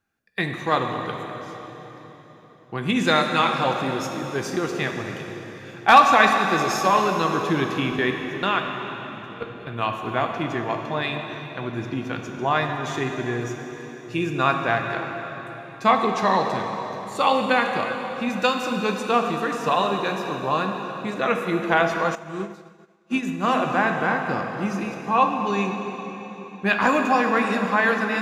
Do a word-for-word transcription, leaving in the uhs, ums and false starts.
Incredible difference. When he's out, not healthy, the Steelers can't win a game. Alex Highsmith is a solid number two to T J. He's not enough without T J Watt playing and with his defensive line in the shape it is. He's not that guy. Taco Charlton, solid backup. He's done some good stuff. He's very solid against the run. He's got a few pass rush moves. He's not a bad backup. He's, he's probably, man, I would probably rate him higher than Anthony